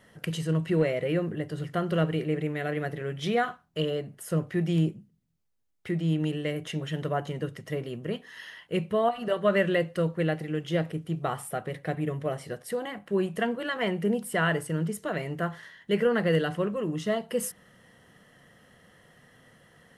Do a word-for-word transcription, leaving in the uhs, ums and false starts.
che ci sono più ere. Io ho letto soltanto la, pri- le prime- la prima trilogia e sono più di, più di millecinquecento pagine tutti e tre i libri. E poi, dopo aver letto quella trilogia che ti basta per capire un po' la situazione, puoi tranquillamente iniziare, se non ti spaventa, le cronache della Folgoluce, che